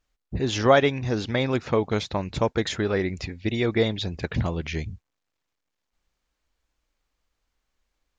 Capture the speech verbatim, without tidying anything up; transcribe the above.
His writing has mainly focused on topics relating to video games and technology.